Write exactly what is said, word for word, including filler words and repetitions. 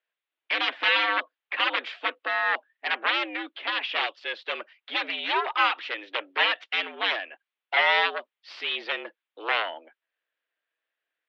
N F L, college football, and a brand new cash-out system give you options to bet and win all season long.